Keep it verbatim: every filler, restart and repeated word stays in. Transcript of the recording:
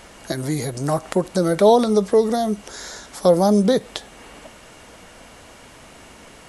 And we had not put them at all in the program for one bit.